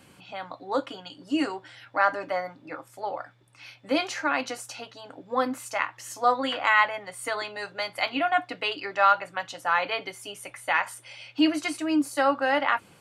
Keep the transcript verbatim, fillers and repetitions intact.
him looking at you rather than your floor. Then try just taking one step. Slowly add in the silly movements, and you don't have to bait your dog as much as I did to see success. He was just doing so good after